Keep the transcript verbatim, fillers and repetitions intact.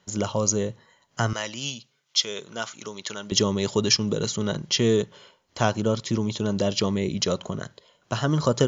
از لحاظ عملی چه نفعی رو میتونن به جامعه خودشون برسونن، چه تغییراتی رو میتونن در جامعه ایجاد کنن. به همین خاطر